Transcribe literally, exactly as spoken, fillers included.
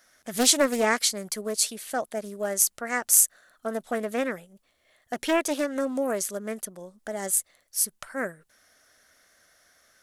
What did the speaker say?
A vision of the action into which he felt that he was, perhaps, on the point of entering, appeared to him no more as lamentable, but as superb.